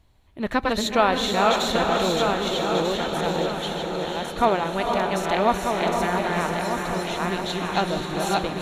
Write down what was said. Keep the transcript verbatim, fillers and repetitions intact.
In a couple of strides, she arched her door. Coraline went down the stairwell and down the house. Each other was